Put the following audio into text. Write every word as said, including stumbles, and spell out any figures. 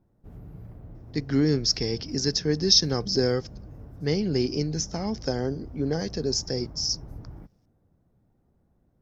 The Groomscake is a tradition observed mainly in the southern United States.